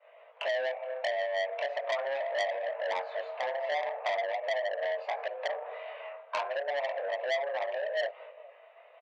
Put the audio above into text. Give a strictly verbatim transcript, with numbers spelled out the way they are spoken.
que, eh, que se pone eh, la sustancia para el zapito. A mí me, me dio una línea.